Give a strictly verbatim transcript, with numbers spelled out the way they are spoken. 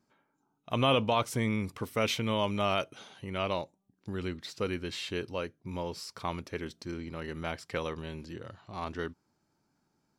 I'm not a boxing professional. I'm not, you know, I don't really study this shit like most commentators do. You know, your Max Kellermans, your Andre.